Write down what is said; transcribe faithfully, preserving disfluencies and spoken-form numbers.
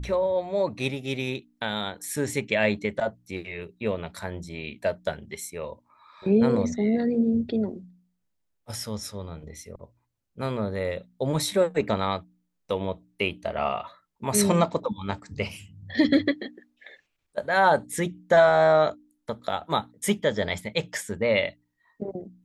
今日もギリギリ、あー、数席空いてたっていうような感じだったんですよ。えー、なので、そんなに人気なの？あ、そうそうなんですよ。なので、面白いかなと思っていたら、まあそんなうん。こともなくて、ただ、ツイッターとか、まあツイッターじゃないですね、X で、うん。